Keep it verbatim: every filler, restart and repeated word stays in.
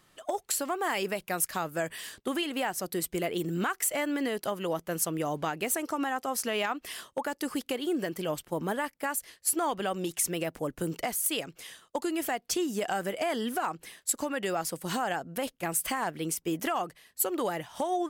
också vara med i veckans cover, då vill vi alltså att du spelar in max en minut av låten som jag och Bagge sen kommer att avslöja, och att du skickar in den till oss på maracas snabel-a mixmegapol punkt se. Och ungefär tio över elva så kommer du alltså få höra veckans tävlingsbidrag, som då är Hold